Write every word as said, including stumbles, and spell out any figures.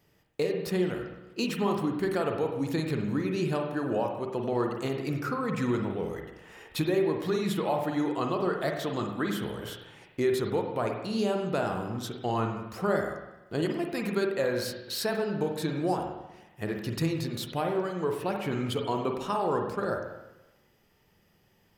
Ed Taylor. Each month we pick out a book we think can really help your walk with the Lord and encourage you in the Lord. Today we're pleased to offer you another excellent resource. It's a book by E M Bounds on prayer. Now you might think of it as seven books in one, and it contains inspiring reflections on the power of prayer.